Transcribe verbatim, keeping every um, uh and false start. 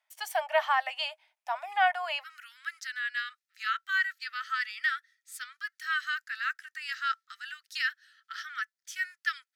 वस्तुसङ्ग्रहालये तमिळ्नाडु एवं रोमन् जनानां व्यापारव्यवहारेण सम्बद्धाः कलाकृतयः अवलोक्य अहम् अत्यन्तं